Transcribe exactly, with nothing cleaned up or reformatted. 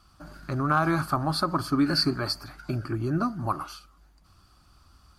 En un área famosa por su vida silvestre, incluyendo monos.